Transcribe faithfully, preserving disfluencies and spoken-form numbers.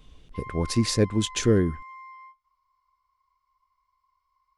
Yet what he said was true.